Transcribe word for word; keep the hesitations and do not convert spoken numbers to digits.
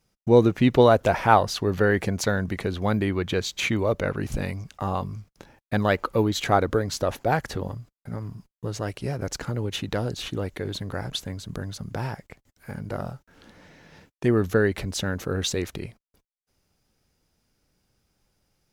Well, the people at the house were very concerned because Wendy would just chew up everything um, and like always try to bring stuff back to him. And I was like, yeah, that's kind of what she does. She like goes and grabs things and brings them back. And uh, they were very concerned for her safety.